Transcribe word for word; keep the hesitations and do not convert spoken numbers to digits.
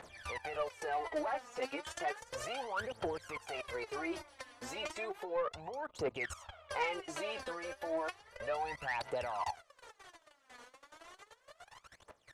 If it'll sell less tickets, text Z one to four six eight three three, Z two for more tickets, and Z three for no impact at all.